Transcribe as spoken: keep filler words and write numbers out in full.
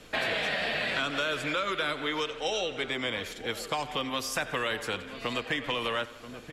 And there's no doubt we would all be diminished if Scotland was separated from the people of the rest.